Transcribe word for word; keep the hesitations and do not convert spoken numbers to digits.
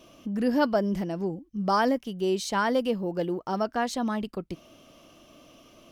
ಗೃಹಬಂಧನವು ಬಾಲಕಿಗೆ ಶಾಲೆಗೆ ಹೋಗಲು ಅವಕಾಶ ಮಾಡಿಕೊಟ್ಟಿತು.